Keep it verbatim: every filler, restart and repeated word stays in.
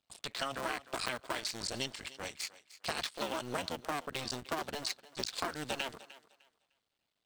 To counteract the higher prices and interest rates, cash flow on rental properties in Providence is harder than ever.